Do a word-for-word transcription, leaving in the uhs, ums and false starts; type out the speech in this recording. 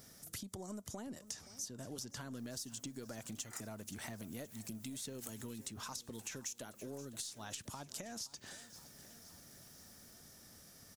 people on the planet. So that was a timely message. Do go back and check that out if you haven't yet. You can do so by going to hospitalchurch.org slash podcast.